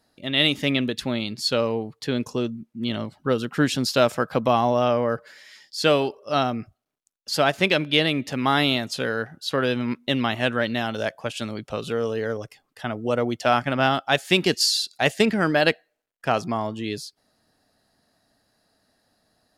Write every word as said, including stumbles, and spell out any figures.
and anything in between. So to include, you know, Rosicrucian stuff or Kabbalah or so. Um, so I think I'm getting to my answer sort of in, in my head right now to that question that we posed earlier, like kind of what are we talking about? I think it's, I think Hermetic cosmology is